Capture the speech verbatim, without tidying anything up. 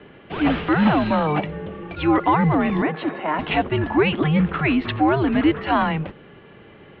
Inferno mode. Your armor and wrench attack have been greatly increased for a limited time.